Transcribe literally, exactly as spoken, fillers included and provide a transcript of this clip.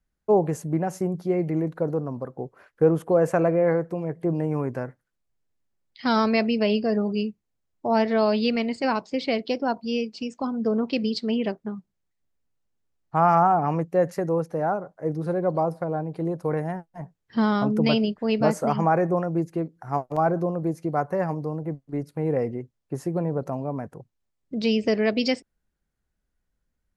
तो ओके, बिना सिन किए ही डिलीट कर दो नंबर को, फिर उसको ऐसा लगेगा कि तुम एक्टिव नहीं हो इधर। हाँ, मैं अभी वही करूंगी। और अ, ये मैंने सिर्फ आपसे शेयर किया, तो आप ये चीज को हम दोनों के बीच में ही रखना। हाँ हाँ, हम इतने अच्छे दोस्त हैं यार, एक दूसरे का बात फैलाने के लिए थोड़े हैं। हाँ, हम तो नहीं बच नहीं, कोई बात बस नहीं। हमारे दोनों बीच के हमारे दोनों बीच की बात है, हम दोनों के बीच में ही रहेगी, किसी को नहीं बताऊंगा मैं तो। जी जरूर, अभी जैसे